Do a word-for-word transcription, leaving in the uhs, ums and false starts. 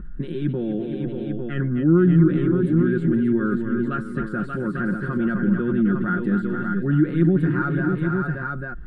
able, and were you able to do this when you were less successful or kind of coming up and building your practice? Were you able to have that?